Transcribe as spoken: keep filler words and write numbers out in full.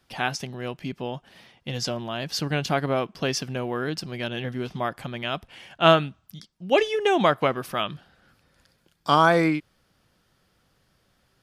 casting real people in his own life. So we're going to talk about Place of No Words, and we got an interview with Mark coming up. Um, what do you know Mark Webber from? I